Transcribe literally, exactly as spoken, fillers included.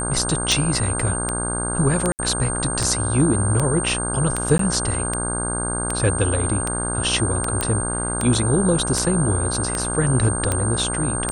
Mister Cheesacre, whoever expected to see you in Norwich on a Thursday?" said the lady as she welcomed him, using almost the same words as his friend had done in the street.